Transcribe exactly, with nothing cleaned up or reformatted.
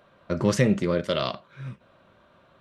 ごせんって言われたら、